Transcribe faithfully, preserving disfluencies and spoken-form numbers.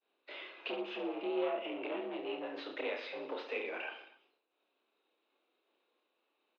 que influiría en gran medida en su creación posterior.